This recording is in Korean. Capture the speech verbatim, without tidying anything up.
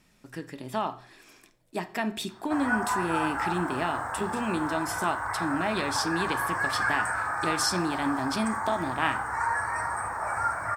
그 그래서 약간 비꼬는 투의 글인데요. 조국 민정수석 정말 열심히 일했을 것이다. 열심히 일한 당신 떠나라.